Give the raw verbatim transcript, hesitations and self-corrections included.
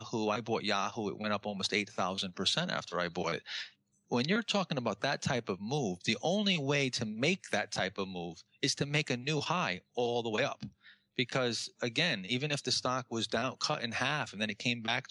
Yahoo, I bought Yahoo. It went up almost eight thousand percent after I bought it. When you're talking about that type of move, the only way to make that type of move is to make a new high all the way up. Because again, even if the stock was down, cut in half, and then it came back